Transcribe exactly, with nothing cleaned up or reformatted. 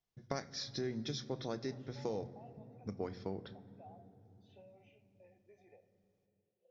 Back to doing just what I did before, the boy thought.